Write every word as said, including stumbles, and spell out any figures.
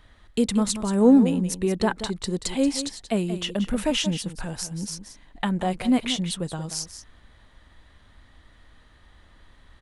It must by all means be adapted to the taste, age and professions of persons, and their connections with us.